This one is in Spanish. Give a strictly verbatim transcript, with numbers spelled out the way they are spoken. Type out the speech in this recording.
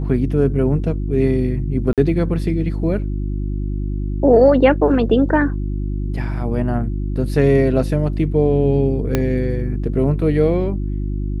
jueguito de preguntas eh, hipotéticas por si queréis jugar. Uh, ya, pues me tinca. Ya, bueno. Entonces lo hacemos tipo, eh, te pregunto yo